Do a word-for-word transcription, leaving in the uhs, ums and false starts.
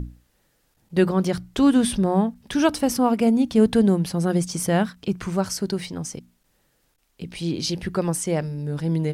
De grandir tout doucement, toujours de façon organique et autonome, sans investisseur, et de pouvoir s'autofinancer. Et puis, j'ai pu commencer à me rémunérer